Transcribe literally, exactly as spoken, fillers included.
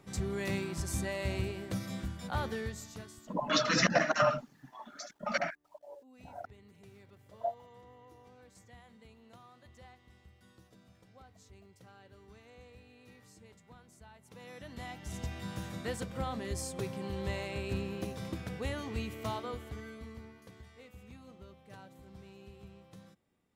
There's a promise we can make. Will we follow through?